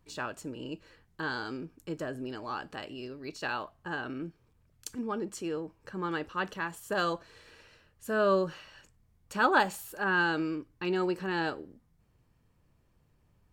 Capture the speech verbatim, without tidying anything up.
reached out to me. Um, it does mean a lot that you reached out um, and wanted to come on my podcast. So, so tell us, um, I know we kind of